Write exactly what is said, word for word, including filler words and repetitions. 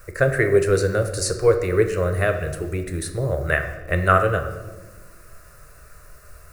The country which was enough to support the original inhabitants will be too small now, and not enough.